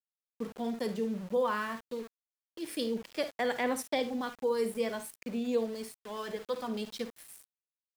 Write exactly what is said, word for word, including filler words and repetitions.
por conta de um boato. Enfim, o que elas pegam uma coisa e elas criam uma história totalmente